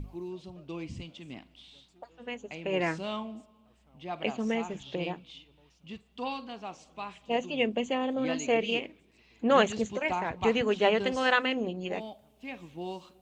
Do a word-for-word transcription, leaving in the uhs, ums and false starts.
cruzam dois sentimentos. A emoção de abraçar gente de todas as partes do mundo. ¿Sabes que yo empecé a verme una serie? No, es que estresa. Yo digo, ya yo tengo drama en mi vida.